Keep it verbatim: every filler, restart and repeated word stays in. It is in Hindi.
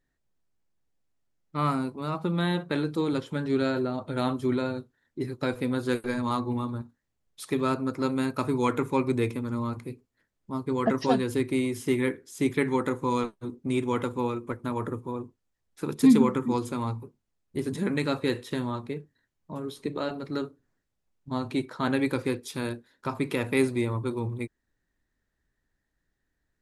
हाँ, वहाँ पे मैं पहले तो लक्ष्मण झूला, ला- राम झूला, ये सब काफ़ी फेमस जगह है, वहाँ घूमा मैं। उसके बाद मतलब मैं काफ़ी वाटरफॉल भी देखे मैंने वहाँ के। वहाँ के अच्छा। वाटरफॉल जैसे कि सीक्रेट सीक्रेट वाटरफॉल, नीर वाटरफॉल, पटना वाटरफॉल, सब अच्छे हम्म अच्छे हम्म, वाटरफॉल्स हैं वहाँ के। ये सब झरने काफ़ी अच्छे हैं वहाँ के। और उसके बाद मतलब वहाँ की खाना भी काफ़ी अच्छा है, काफ़ी कैफ़ेज भी है वहाँ पे घूमने।